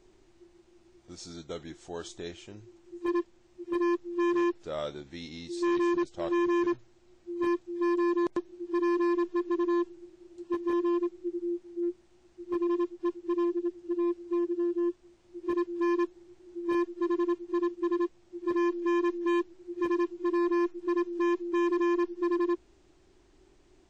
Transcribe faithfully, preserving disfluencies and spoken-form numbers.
This is a W four station that uh, the V E station is talking to.